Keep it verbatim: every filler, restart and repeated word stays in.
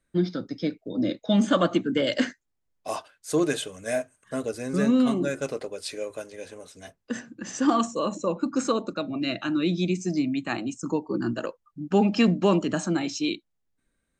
の人って結構ね、コンサバティブで、あ、そうでしょうね。なんか全う然考えん。方とか違う感じがしますね。そうそうそう。服装とかもね、あの、イギリス人みたいにすごく、なんだろう、ボンキュッボンって出さないし、